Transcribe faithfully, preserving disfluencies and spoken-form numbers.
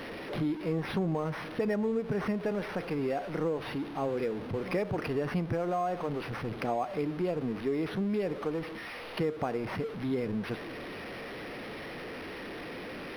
Y en sumas tenemos muy presente a nuestra querida Rosy Abreu. ¿Por qué? Porque ella siempre hablaba de cuando se acercaba el viernes, y hoy es un miércoles que parece viernes.